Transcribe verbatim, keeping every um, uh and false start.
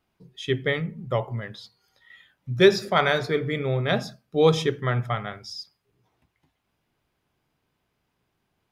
shipping documents. This finance will be known as post shipment finance.